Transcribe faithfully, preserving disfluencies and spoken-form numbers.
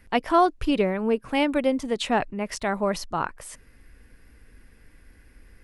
I called Peter and we clambered into the truck next our horse box.